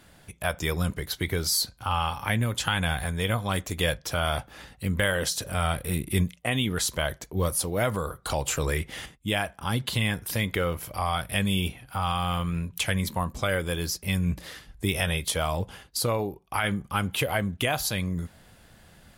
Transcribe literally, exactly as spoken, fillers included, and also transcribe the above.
at the Olympics, because uh, I know China and they don't like to get uh, embarrassed uh, in any respect whatsoever culturally. Yet I can't think of uh, any um, Chinese-born player that is in the N H L. So I'm I'm I'm guessing